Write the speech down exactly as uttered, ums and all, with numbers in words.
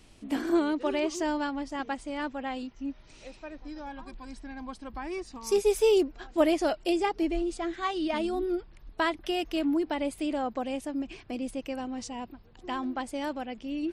No, por eso vamos a pasear por ahí. ¿Es parecido a lo que podéis tener en vuestro país? ¿O? Sí, sí, sí, por eso. Ella vive en Shanghai y hay un parque que es muy parecido, por eso me, me dice que vamos a dar un paseo por aquí.